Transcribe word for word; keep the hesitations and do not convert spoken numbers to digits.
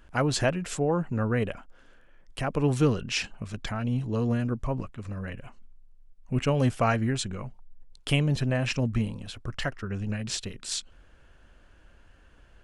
I was headed for Nareda, capital village of the tiny lowland republic of Nareda, which only five years ago came into national being as a protectorate of the United States.